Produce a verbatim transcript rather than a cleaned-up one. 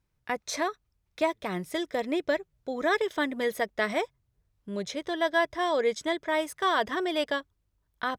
अच्छा, क्या कैंसिल करने पर पूरा रिफ़ंड मिल सकता है? मुझे तो लगा था ओरिजिनल प्राइस का आधा मिलेगा।